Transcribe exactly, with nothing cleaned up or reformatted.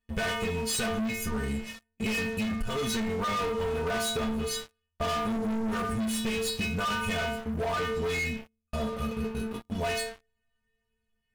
back in seventy-three, is an imposing row on the rest of us, uh, who states did not have widely, uh, like,